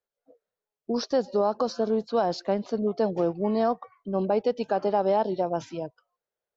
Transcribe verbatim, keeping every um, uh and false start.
Ustez doako zerbitzua eskaintzen duten webguneok nonbaitetik atera behar irabaziak.